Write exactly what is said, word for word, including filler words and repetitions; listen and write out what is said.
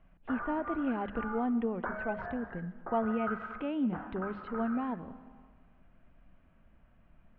He saw that he had but one door to thrust open, while he had a skein of doors to unravel.